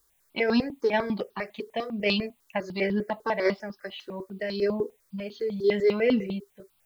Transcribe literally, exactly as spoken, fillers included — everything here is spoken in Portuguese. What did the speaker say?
Eu entendo, aqui também, às vezes aparecem os cachorros, daí eu, nesses dias eu evito.